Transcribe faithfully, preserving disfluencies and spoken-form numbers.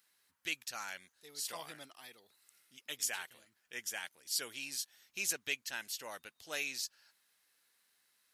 big time They would star. Call him an idol. Exactly, exactly. So he's he's a big time star, but plays